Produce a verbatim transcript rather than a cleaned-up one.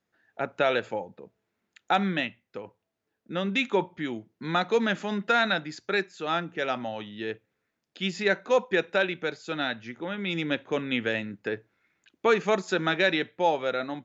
a tale foto. Ammetto, non dico più, ma come Fontana disprezzo anche la moglie. Chi si accoppia a tali personaggi come minimo è connivente. Poi forse magari è povera, non